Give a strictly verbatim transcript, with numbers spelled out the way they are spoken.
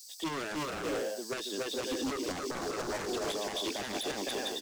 Steer the residents